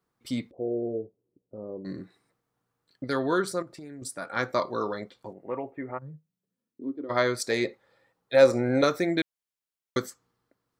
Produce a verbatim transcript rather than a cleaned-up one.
people. Um, there were some teams that I thought were ranked a little too high. You look at Ohio State, it has nothing to do with